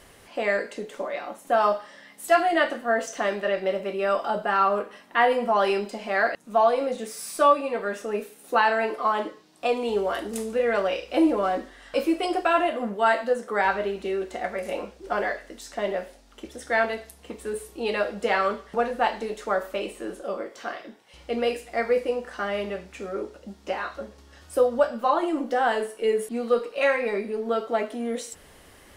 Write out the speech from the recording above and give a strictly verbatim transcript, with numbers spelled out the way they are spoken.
hair tutorial. So it's definitely not the first time that I've made a video about adding volume to hair. Volume is just so universally flattering on anyone, literally anyone. If you think about it, what does gravity do to everything on Earth? It just kind of keeps us grounded, keeps us, you know, down. What does that do to our faces over time? It makes everything kind of droop down. So what volume does is you look airier, you look like you're